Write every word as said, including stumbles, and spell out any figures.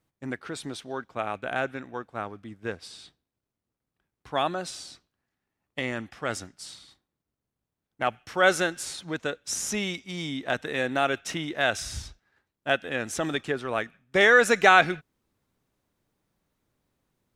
in the Christmas word cloud, the Advent word cloud would be this: promise and presence. Now, presence with a C E at the end, not a T S at the end. Some of the kids were like, there is a guy who